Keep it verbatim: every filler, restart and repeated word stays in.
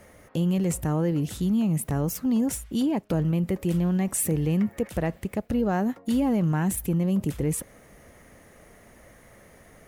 en el estado de Virginia, en Estados Unidos, y actualmente tiene una excelente práctica privada y además tiene veintitrés